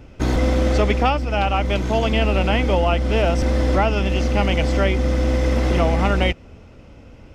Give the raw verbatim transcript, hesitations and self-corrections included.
So because of that, I've been pulling in at an angle like this rather than just coming a straight, you know, one hundred eighty